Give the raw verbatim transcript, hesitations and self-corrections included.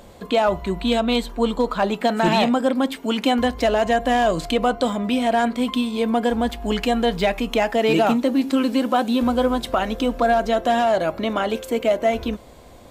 क्या हो, क्योंकि हमें इस पुल को खाली करना है। ये मगरमच्छ पुल के अंदर चला जाता है। उसके बाद तो हम भी हैरान थे कि ये मगरमच्छ पुल के अंदर जाके क्या करेगा, लेकिन तभी थोड़ी देर बाद ये मगरमच्छ पानी के ऊपर आ जाता है और अपने मालिक से कहता है कि